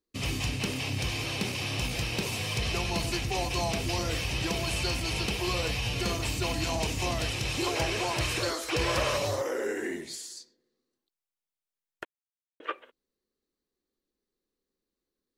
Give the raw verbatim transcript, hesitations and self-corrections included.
No mercy for the weak, your resistance is bleak. Gonna show your face, you don't wanna disgrace.